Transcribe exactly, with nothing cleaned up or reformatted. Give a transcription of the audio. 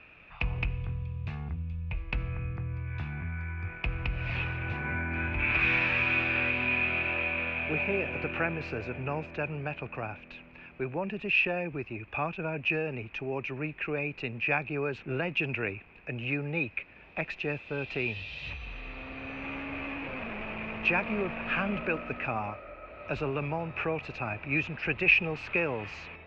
We're here at the premises of North Devon Metalcraft. We wanted to share with you part of our journey towards recreating Jaguar's legendary and unique X J thirteen. Jaguar hand-built the car as a Le Mans prototype using traditional skills